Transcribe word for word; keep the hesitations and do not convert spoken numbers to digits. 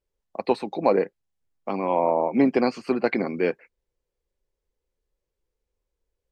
あとそこまで、あのーメンテナンスするだけなんで、